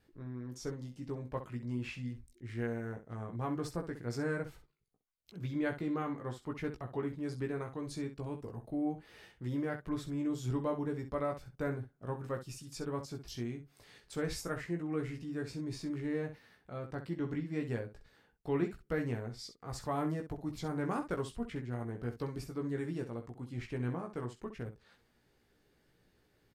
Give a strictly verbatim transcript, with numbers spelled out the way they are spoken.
mm, jsem díky tomu pak klidnější, že uh, mám dostatek rezerv, vím, jaký mám rozpočet a kolik mě zbyde na konci tohoto roku, vím, jak plus minus zhruba bude vypadat ten rok dva tisíce dvacet tři. Co je strašně důležitý, tak si myslím, že je uh, taky dobrý vědět, kolik peněz, a schválně, pokud třeba nemáte rozpočet žádný, v tom byste to měli vidět, ale pokud ještě nemáte rozpočet,